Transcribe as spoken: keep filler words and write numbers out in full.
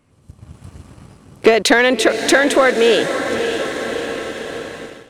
Good. Turn and turn toward me.